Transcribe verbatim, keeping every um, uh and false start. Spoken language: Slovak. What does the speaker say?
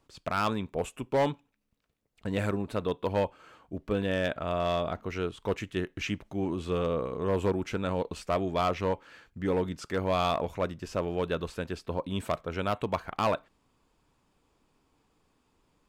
správnym postupom, nehrnúť sa do toho úplne uh, akože skočíte šípku z rozhorúčeného stavu vášho biologického a ochladíte sa vo vode a dostanete z toho infarkt. Takže na to bacha. Ale